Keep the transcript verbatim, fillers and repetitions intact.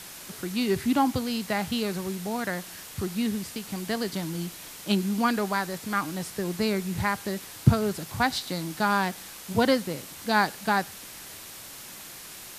for you. If you don't believe that he is a rewarder for you who seek him diligently, and you wonder why this mountain is still there, you have to pose a question. God, what is it? God, God,